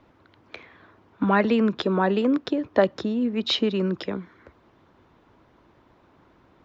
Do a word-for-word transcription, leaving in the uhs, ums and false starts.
малинки малинки такие вечеринки